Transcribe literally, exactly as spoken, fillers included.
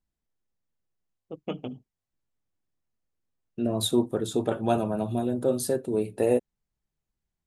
No, súper, súper. Bueno, menos mal entonces tuviste